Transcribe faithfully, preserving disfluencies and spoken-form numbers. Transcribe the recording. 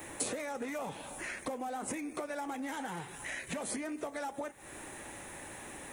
sea Dios. Como a las cinco de la mañana, yo siento que la puerta